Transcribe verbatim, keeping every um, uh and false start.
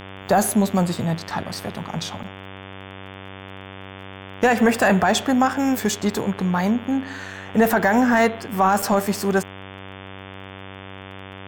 Das muss man sich in der Detailauswertung anschauen. Ja, ich möchte ein Beispiel machen für Städte und Gemeinden. In der Vergangenheit war es häufig so, dass